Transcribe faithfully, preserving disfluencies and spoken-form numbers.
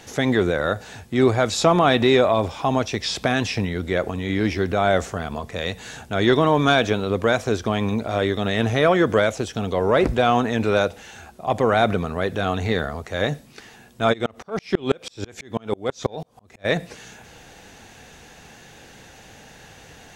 finger there, you have some idea of how much expansion you get when you use your diaphragm, okay? Now you're going to imagine that the breath is going, uh, you're going to inhale your breath, it's going to go right down into that upper abdomen, right down here, okay? Now you're going to purse your lips as if you're going to whistle, okay?